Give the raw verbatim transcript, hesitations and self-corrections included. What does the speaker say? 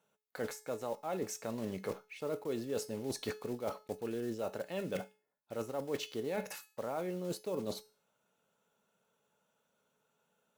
Как сказал Алекс Канунников, широко известный в узких кругах популяризатор Ember, разработчики React в правильную сторону